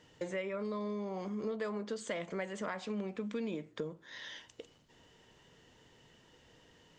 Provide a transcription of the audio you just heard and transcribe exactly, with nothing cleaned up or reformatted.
Mas aí eu não, não deu muito certo, mas assim, eu acho muito bonito.